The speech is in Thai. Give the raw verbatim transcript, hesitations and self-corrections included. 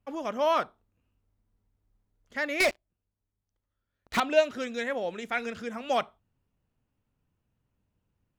ต้องพูดขอโทษแค่นี้ทำเรื่องคืนเงินให้ผมรีฟันเงินคืนทั้งหมด